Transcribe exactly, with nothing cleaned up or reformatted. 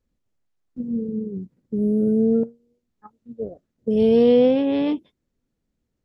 うん。うーん。なるほど。ええ